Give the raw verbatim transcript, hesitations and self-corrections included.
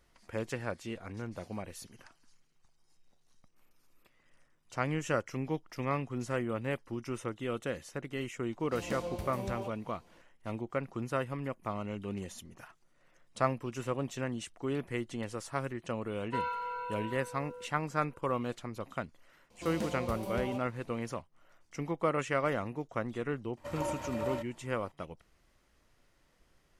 배제하지 않는다고 말했습니다. 장유샤 중국 중앙군사위원회 부주석이 어제 세르게이 쇼이구 러시아 국방장관과 양국 간 군사협력 방안을 논의했습니다. 장 부주석은 지난 이십구일 베이징에서 사흘 일정으로 열린 연례 샹산 포럼에 참석한 쇼이구 장관과의 이날 회동에서 중국과 러시아가 양국 관계를 높은 수준으로 유지해왔다고